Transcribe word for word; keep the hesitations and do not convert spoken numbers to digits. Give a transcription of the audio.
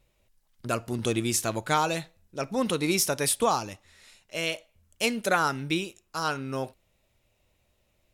dal punto di vista vocale, dal punto di vista testuale, e entrambi hanno